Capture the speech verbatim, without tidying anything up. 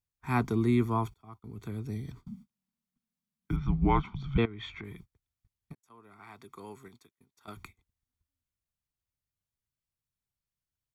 had to leave off talking with her then. The watch was very strict. I told her I had to go over into Kentucky.